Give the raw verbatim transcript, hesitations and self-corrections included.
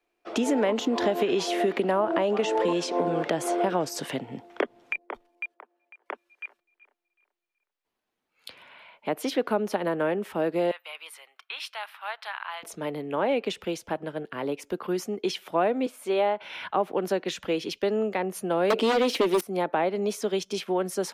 Diese Menschen treffe ich für genau ein Gespräch, um das herauszufinden. Herzlich willkommen zu einer neuen Folge Wer wir sind. Ich darf heute als meine neue Gesprächspartnerin Alex begrüßen. Ich freue mich sehr auf unser Gespräch. Ich bin ganz neugierig. Wir wissen ja beide nicht so richtig, wo uns das